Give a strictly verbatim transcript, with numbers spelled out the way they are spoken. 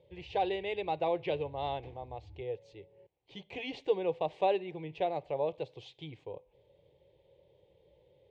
lisciare le mele, ma da oggi a domani, mamma scherzi. Chi Cristo me lo fa fare di cominciare un'altra volta sto schifo?